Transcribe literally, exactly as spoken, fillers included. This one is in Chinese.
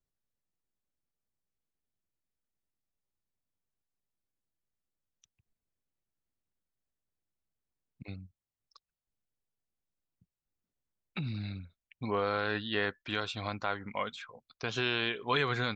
嗯嗯，我也比较喜欢打羽毛球，但是我也不是很